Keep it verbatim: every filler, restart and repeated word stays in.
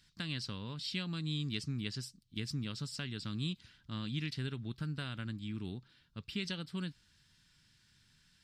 식당에서 시어머니인 예순여섯 살 여성이 어, 일을 제대로 못한다라는 이유로 어, 피해자가 손에